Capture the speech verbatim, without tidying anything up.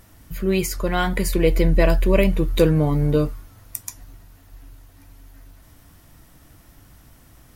Influiscono anche sulle temperature in tutto il mondo.